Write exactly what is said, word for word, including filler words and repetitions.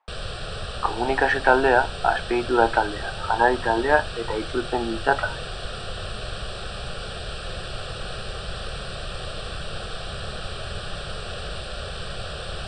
Komunikazio taldea, azpiegitura taldea, janari taldea eta itzulpengintza taldea.